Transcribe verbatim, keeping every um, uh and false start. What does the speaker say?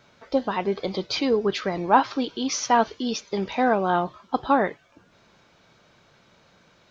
divided into two which ran roughly east-southeast in parallel, apart.